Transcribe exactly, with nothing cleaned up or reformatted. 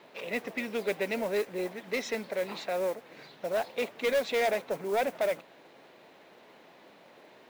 En este espíritu que tenemos de, de, de descentralizador, ¿verdad?, es querer llegar a estos lugares para que